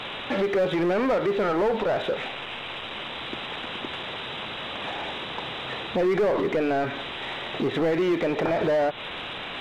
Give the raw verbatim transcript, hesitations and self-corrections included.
Because remember, these are low pressure. There you go. You can. Uh, it's ready. You can connect the